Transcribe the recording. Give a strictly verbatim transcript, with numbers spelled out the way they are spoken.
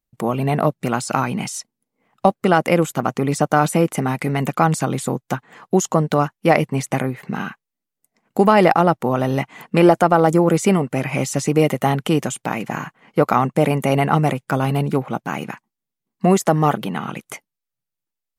monipuolinen oppilasaines. Oppilaat edustavat yli sata seitsemänkymmentä kansallisuutta, uskontoa ja etnistä ryhmää. Kuvaile alapuolelle, millä tavalla juuri sinun perheessäsi vietetään kiitospäivää, joka on perinteinen amerikkalainen juhlapäivä. Muista marginaalit.